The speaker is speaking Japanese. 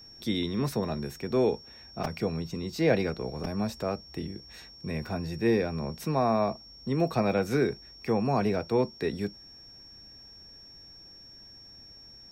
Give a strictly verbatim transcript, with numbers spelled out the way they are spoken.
きにもそうなんですけど、あ今日も一日ありがとうございましたっていう、ね、感じで、あの妻にも必ず今日もありがとうって言って